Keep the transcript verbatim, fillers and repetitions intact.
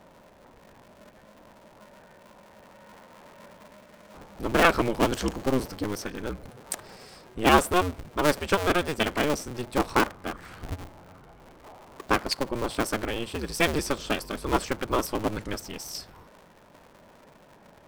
Ну бляха, муха, решил кукурузу таки высадить, да? Ясно. Новоиспеченный родитель появился дитё Харпер. Так, а сколько у нас сейчас ограничитель? семьдесят шесть, то есть у нас еще пятнадцать свободных мест есть.